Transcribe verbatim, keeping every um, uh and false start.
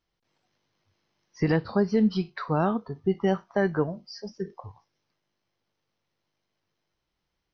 C'est la troisième victoire de Peter Sagan sur cette course.